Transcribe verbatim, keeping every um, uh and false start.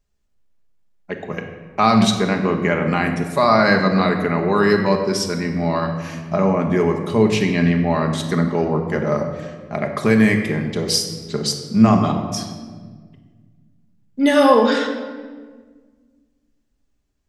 I quit. I'm just gonna go get a nine to five. I'm not gonna worry about this anymore. I don't want to deal with coaching anymore. I'm just gonna go work at a at a clinic and just just numb out. No.